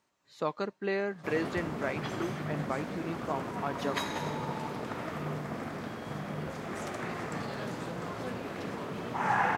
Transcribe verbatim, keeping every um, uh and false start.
Soccer player dressed in bright blue and white uniform are jumping.